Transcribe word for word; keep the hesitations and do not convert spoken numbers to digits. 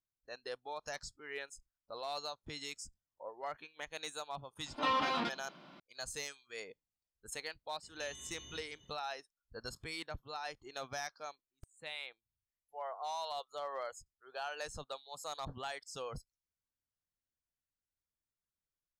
then they both experience the laws of physics or working mechanism of a physical phenomenon in the same way. The second postulate simply implies that the speed of light in a vacuum is same for all observers regardless of the motion of light source.